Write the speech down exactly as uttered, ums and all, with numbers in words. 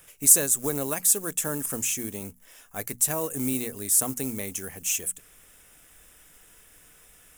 He says, when Alexa returned from shooting, I could tell immediately something major had shifted.